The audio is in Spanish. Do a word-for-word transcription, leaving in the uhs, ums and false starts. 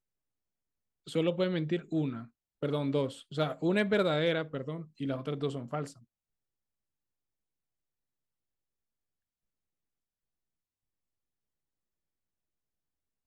Solo puede mentir una, perdón, dos. O sea, una es verdadera, perdón, y las otras dos son falsas.